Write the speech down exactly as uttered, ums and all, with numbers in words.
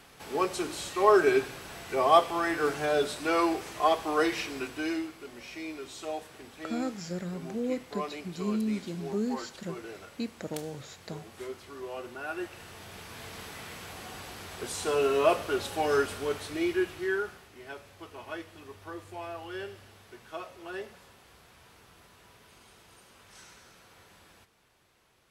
Once it's started, the operator has no operation to do. The machine is self-contained. Как заработать деньги быстро и просто. We'll go through automatic. Set it up as far as what's needed here. You have to put the height of the profile in, the cut length.